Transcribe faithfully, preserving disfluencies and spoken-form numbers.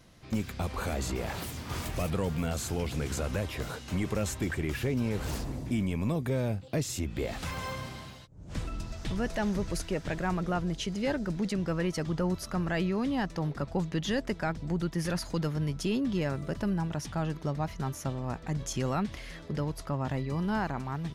Абхазия. Подробно о сложных задачах, непростых решениях и немного о себе. В этом выпуске программы «Главный четверг» будем говорить о Гудаутском районе, о том, каков бюджет и как будут израсходованы деньги. Об этом нам расскажет глава финансового отдела Гудаутского района Роман